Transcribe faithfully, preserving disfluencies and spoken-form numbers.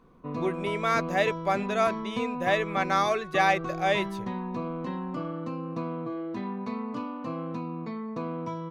पूर्णिमा धरि पन्द्रह दिन धरि मनाओल जाइत अछि।